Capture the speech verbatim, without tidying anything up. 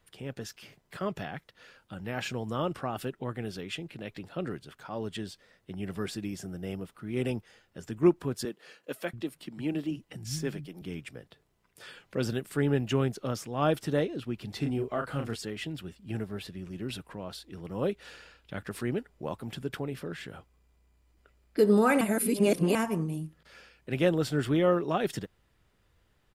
Campus Compact, a national nonprofit organization connecting hundreds of colleges and universities in the name of creating, as the group puts it, effective community and civic engagement. President Freeman joins us live today as we continue our conversations with university leaders across Illinois. Doctor Freeman, welcome to the twenty-first Show. Good morning. I appreciate you having me. And again, listeners, we are live today